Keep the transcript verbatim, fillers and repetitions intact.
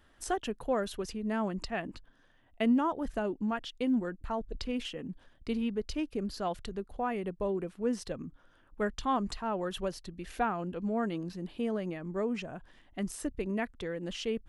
Such a course was he now intent, and not without much inward palpitation did he betake himself to the quiet abode of wisdom, where Tom Towers was to be found o' mornings inhaling ambrosia and sipping nectar in the shape